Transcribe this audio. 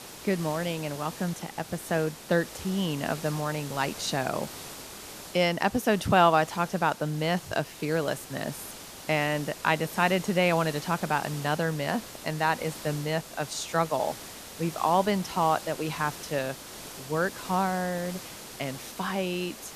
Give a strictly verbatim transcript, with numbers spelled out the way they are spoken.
Good morning and welcome to episode thirteen of the Morning Light Show. In episode twelve, I talked about the myth of fearlessness, and I decided today I wanted to talk about another myth, and that is the myth of struggle. We've all been taught that we have to work hard and fight